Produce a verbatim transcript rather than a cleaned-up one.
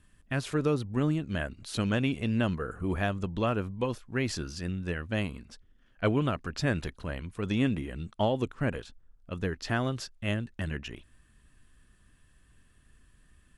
As for those brilliant men, so many in number, who have the blood of both races in their veins, I will not pretend to claim for the Indian all the credit of their talents and energy.